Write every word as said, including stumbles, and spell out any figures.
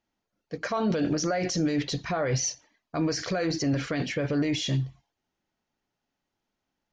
The convent was later moved to Paris and was closed in the French Revolution.